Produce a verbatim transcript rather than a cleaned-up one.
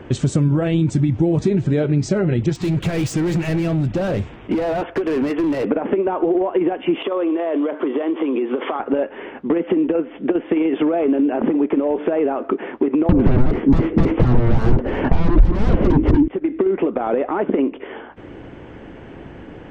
is for some rain to be brought in for the opening ceremony, just in case there isn't any on the day. Yeah, that's good of him, isn't it? But I think that what he's actually showing there and representing is the fact that Britain does does see its rain, and I think we can all say that with non this, this time around. Um, to, to be brutal about it, I think